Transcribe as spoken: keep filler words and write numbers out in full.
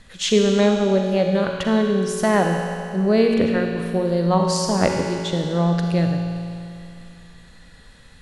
Could she remember when he had not turned in the saddle and waved at her before they lost sight of each other altogether?